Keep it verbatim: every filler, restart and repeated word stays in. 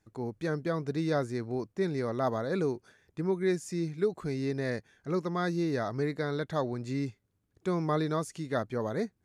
ကိုပြန်ပြောင်းတတိယစေဖို့တင့်လျော်လာပါတယ်လို့ဒီမိုကရေစီလူ့အခွင့်အရေးနဲ့အလုပ်သမားရေးရာအမေရိကန်လက်ထောက်ဝန်ကြီးတွန်မာလီနော့စကီကပြောပါတယ်